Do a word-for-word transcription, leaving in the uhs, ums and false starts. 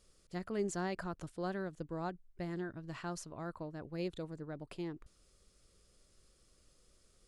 Jacqueline's eye caught the flutter of the broad banner of the House of Arkell that waved over the rebel camp.